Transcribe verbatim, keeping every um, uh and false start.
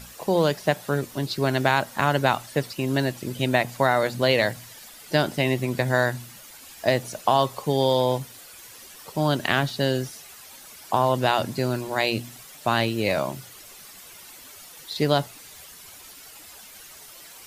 cool, except for when she went about out about fifteen minutes and came back four hours later. Don't say anything to her. It's all cool. Cool and Asha's all about doing right by you. She left